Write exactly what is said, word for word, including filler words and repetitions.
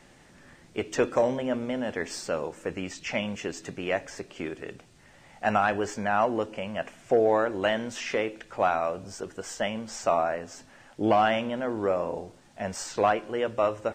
It took only a minute or so for these changes to be executed, and I was now looking at four lens-shaped clouds of the same size lying in a row and slightly above the